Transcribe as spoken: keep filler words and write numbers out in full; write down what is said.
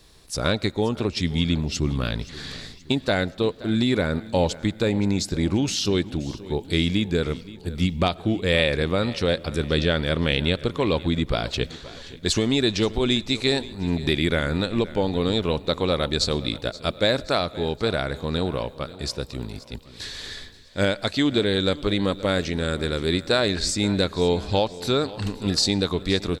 anche contro civili musulmani. Intanto l'Iran ospita i ministri russo e turco e i leader di Baku e Erevan, cioè Azerbaigian e Armenia, per colloqui di pace. Le sue mire geopolitiche dell'Iran lo pongono in rotta con l'Arabia Saudita, aperta a cooperare con Europa e Stati Uniti. Eh, a chiudere la prima pagina della Verità, il sindaco Hot, il sindaco Pietro